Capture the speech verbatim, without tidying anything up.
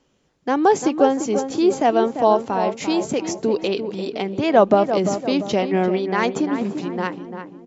Number sequence is T seven four five three six two eight B and date of birth is fifth January nineteen fifty nine.